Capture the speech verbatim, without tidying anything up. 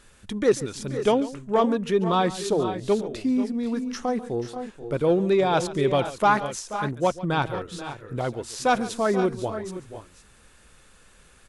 To business, and don't rummage in my soul. Don't tease me with trifles, but only ask me about facts and what matters, and I will satisfy you at once.